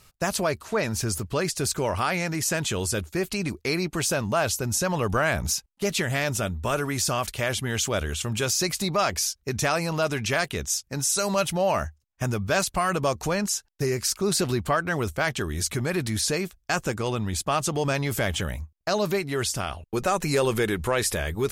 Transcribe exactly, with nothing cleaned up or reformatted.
That's why Quince is the place to score high-end essentials at fifty to eighty percent less than similar brands. Get your hands on buttery soft cashmere sweaters from just sixty bucks, Italian leather jackets, and so much more. And the best part about Quince, they exclusively partner with factories committed to safe, ethical, and responsible manufacturing. Elevate your style without the elevated price tag with